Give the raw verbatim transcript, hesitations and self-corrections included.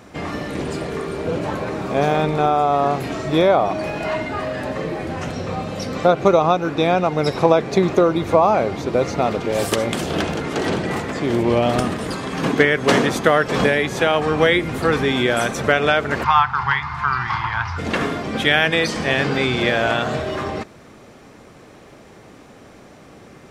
And uh, yeah, if I put a hundred down, I'm going to collect two thirty-five, so that's not a bad way to uh, bad way to start the day. So we're waiting for the. Uh, it's about eleven o'clock. We're waiting for the, uh, Janet and the. Uh,